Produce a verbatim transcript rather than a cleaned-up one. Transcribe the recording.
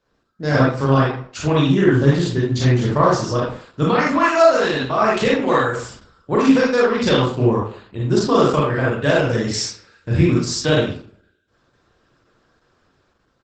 Yeah. Like for like twenty years, they just didn't change their prices. Like the microwave oven by Kenworth. What do you think that retails for? And this motherfucker had a database that he would study.